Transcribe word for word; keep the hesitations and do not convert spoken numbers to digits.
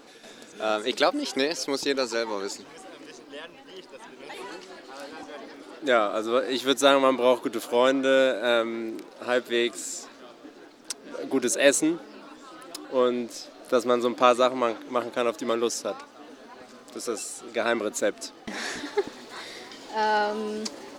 Ähm, ich glaube nicht, ne, es muss jeder selber wissen. Ja, also ich würde sagen, man braucht gute Freunde, ähm, halbwegs gutes Essen und dass man so ein paar Sachen machen kann, auf die man Lust hat. Das ist das Geheimrezept. ähm,